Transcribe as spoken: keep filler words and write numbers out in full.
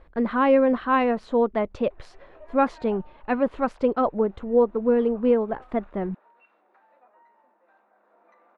and higher and higher soared their tips, thrusting, ever thrusting upward toward the whirling wheel that fed them.